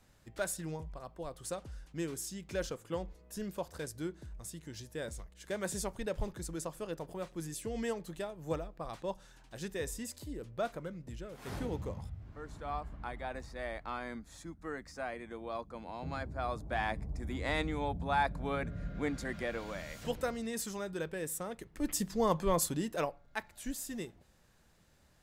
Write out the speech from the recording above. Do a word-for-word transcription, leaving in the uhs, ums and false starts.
et pas si loin par rapport à tout ça, mais aussi Clash of Clans, Team Fortress deux, ainsi que G T A cinq. Je suis quand même assez surpris d'apprendre que Subway Surfer est en première position, mais en tout cas, voilà par rapport à G T A six qui bat quand même déjà quelques records. First off, I gotta say, I am super excited to welcome all my pals back to the annual Blackwood Winter Getaway. Pour terminer ce journal de la P S cinq, petit point un peu insolite, alors actu ciné.